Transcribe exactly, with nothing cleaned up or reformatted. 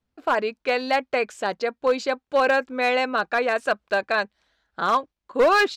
फारीक केल्ल्या टॅक्साचे पयशे परत मेळ्ळे म्हाका ह्या सप्तकांत. हांव खूश.